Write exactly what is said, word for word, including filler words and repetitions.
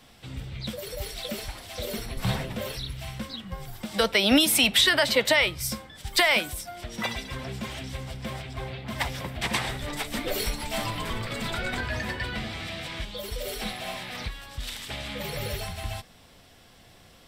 Do tej misji przyda się Chase. Chase!